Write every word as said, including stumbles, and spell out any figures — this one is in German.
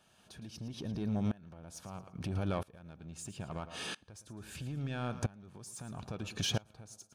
natürlich nicht in den Momenten, weil das war die Hölle auf Erden, da bin ich sicher, aber dass du viel mehr dein Bewusstsein auch dadurch geschärft hast,